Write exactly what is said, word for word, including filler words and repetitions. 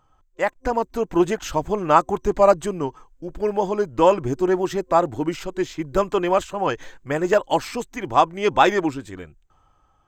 একটা মাত্র প্রজেক্ট সফল না করতে পারার জন্য উপরমহলের দল ভেতরে বসে তার ভবিষ্যতের সিদ্ধান্ত নেওয়ার সময় ম্যানেজার অস্বস্তির ভাব নিয়ে বাইরে বসে ছিলেন।